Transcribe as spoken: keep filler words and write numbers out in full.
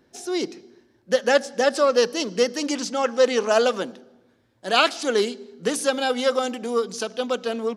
Sweet. That, that's, that's how they think. They think it is not very relevant. And actually, this seminar we are going to do on September tenth will